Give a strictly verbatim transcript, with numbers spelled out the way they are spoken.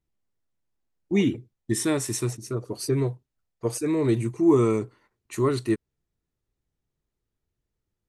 Oui, c'est ça, c'est ça, c'est ça, forcément. Forcément, mais du coup, euh, tu vois, j'étais